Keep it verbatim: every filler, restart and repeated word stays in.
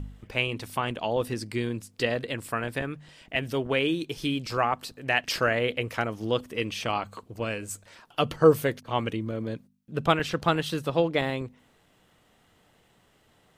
Pain to find all of his goons dead in front of him, and the way he dropped that tray and kind of looked in shock was a perfect comedy moment. The Punisher punishes the whole gang.